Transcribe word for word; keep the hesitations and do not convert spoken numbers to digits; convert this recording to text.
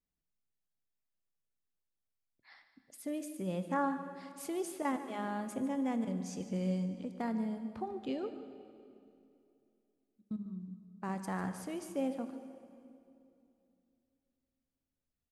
스위스에서 스위스 하면 생각나는 음식은 일단은 퐁듀? 음, 맞아. 스위스에서